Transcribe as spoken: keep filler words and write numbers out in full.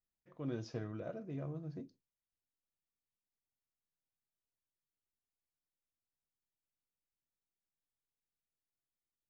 con el celular, digamos así.